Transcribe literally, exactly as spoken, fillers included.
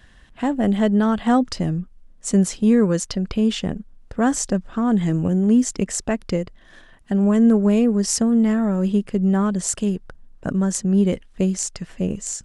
Heaven had not helped him, since here was temptation thrust upon him when least expected, and when the way was so narrow he could not escape, but must meet it face to face.